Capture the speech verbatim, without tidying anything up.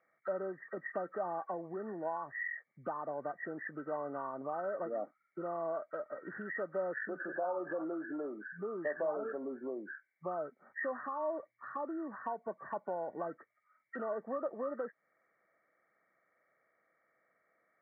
it is, it's like a, a win-loss battle that seems to be going on, right? Like, yeah. you know, uh, he said this. Which is always a lose-lose. Lose, That's right? always a lose-lose. Right. So how how do you help a couple, like, you know, like where do, where do they